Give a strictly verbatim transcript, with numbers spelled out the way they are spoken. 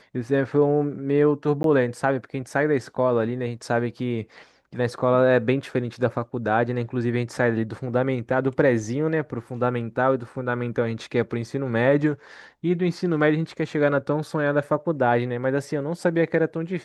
Isso aí foi um meio turbulento, sabe? Porque a gente sai da escola ali, né? A gente sabe que que na escola é bem diferente da faculdade, né? Inclusive a gente sai ali do fundamental, do prezinho, né? Pro fundamental, e do fundamental a gente quer pro ensino médio, e do ensino médio a gente quer chegar na tão sonhada faculdade, né? Mas assim, eu não sabia que era tão difícil.